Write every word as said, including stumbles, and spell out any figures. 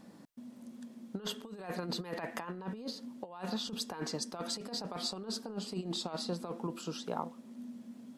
No es podrà transmetre cànnabis o altres substàncies tòxiques a persones que no siguin sòcies del club social.